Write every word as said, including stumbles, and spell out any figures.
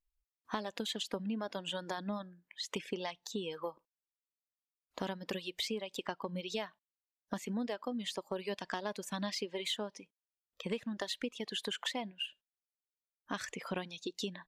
αλλά τόσο στο μνήμα των ζωντανών στη φυλακή εγώ. Τώρα με τρογυψίρα και κακομοιριά μα θυμούνται ακόμη στο χωριό τα καλά του Θανάση Βρυσώτη και δείχνουν τα σπίτια τους στους ξένους. Αχ, τι χρόνια κι εκείνα.